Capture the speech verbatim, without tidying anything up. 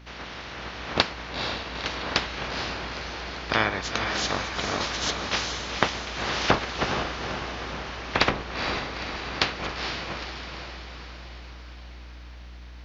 That is not so close.